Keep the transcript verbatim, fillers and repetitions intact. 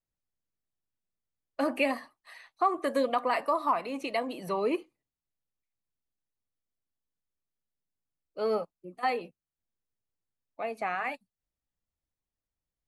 Ơ kìa, không, từ từ đọc lại câu hỏi đi, chị đang bị rối. Ừ, phía tây, quay trái.